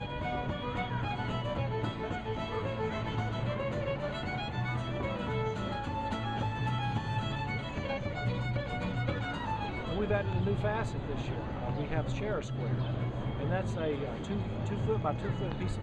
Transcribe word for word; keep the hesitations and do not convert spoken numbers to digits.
We've added a new facet this year. Uh, we have Share a Square, and that's a uh, two two foot by two foot piece of